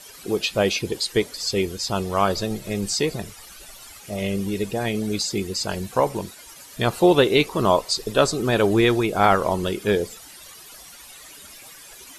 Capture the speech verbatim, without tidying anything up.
which they should expect to see the sun rising and setting. And yet again we see the same problem. Now for the equinox, it doesn't matter where we are on the Earth.